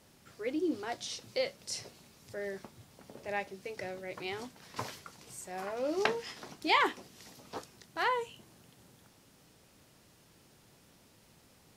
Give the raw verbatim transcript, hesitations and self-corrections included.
pretty much it for that I can think of right now. So, yeah. Bye.